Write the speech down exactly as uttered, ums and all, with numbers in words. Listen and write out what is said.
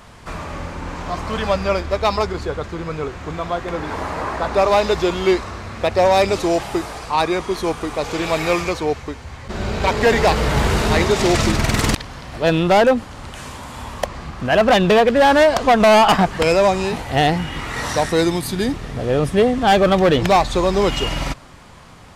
കസ്തൂരി മഞ്ഞൾ, ഇതൊക്കെ നമ്മളെ കൃഷിയാണ്. കസ്തൂരി മഞ്ഞൾ, കുന്നമ്പാക്കിൻ്റെ കറ്റാർവാഴിൻ്റെ ജെല്ല്, കറ്റാർവാഴിൻ്റെ സോപ്പ്, ആര്യപ്പ് സോപ്പ്, കസ്തൂരി മഞ്ഞളിൻ്റെ സോപ്പ്, കക്കരിക്ക അതിൻ്റെ സോപ്പ്. അപ്പോൾ എന്തായാലും എന്തായാലും ഫ്രണ്ട് പാക്കറ്റ് ഞാൻ കൊണ്ടുപോകാം. ഏതാ വാങ്ങി? ഏഹ് സഫേദ് മുസ്ലിം, സഫേദ് മുസ്ലിം നായക്കൊണ്ട പൊടി അശ്വഗന്ധം വെച്ചോ.